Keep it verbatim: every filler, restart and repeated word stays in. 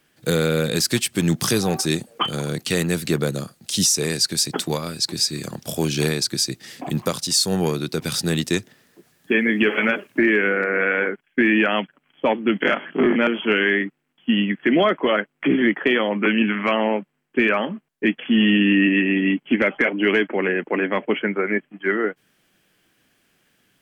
Euh, est-ce que tu peux nous présenter euh, K N F Gabana ? Qui c'est ? Est-ce que c'est toi ? Est-ce que c'est un projet ? Est-ce que c'est une partie sombre de ta personnalité ? K N F Gabana, c'est euh, c'est une sorte de personnage euh, qui c'est moi quoi, que j'ai créé en deux mille vingt et un et qui qui va perdurer pour les pour les vingt prochaines années si Dieu veut.